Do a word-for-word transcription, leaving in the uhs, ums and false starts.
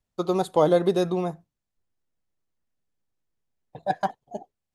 तो तुम्हें स्पॉइलर भी दे दूं मैं?